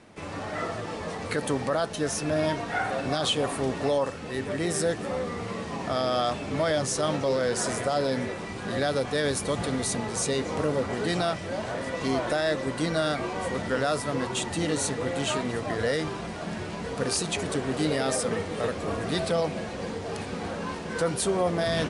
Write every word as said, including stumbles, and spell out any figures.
Като братя сме, нашия фолклор е близък. Мой ансамбъл е създаден хиляда деветстотин осемдесет и първа година и тая година отбелязваме четиридесет годишен юбилей. През всичките години аз съм ръководител. Танцуваме